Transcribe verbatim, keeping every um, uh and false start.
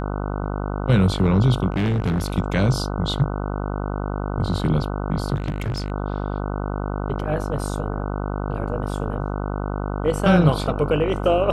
Bueno, si hablamos de esculpir, tal vez Kit Kat, no sé. No sé si lo has visto, Kit Kat. Y cada vez me suena. La verdad me suena. Esa Ah, no, sí. tampoco la he visto.